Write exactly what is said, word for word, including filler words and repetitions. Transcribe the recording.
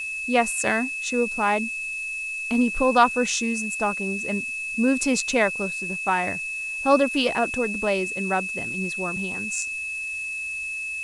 "Yes, sir," she replied, and he pulled off her shoes and stockings and moved his chair close to the fire, held her feet out toward the blaze, and rubbed them in his warm hands.